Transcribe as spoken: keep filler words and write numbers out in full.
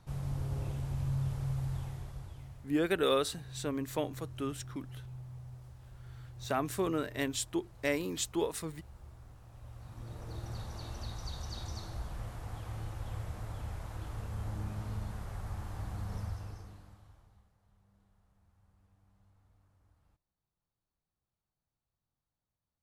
virker det også som en form for dødskult. Samfundet er en stor, er en stor forvirring.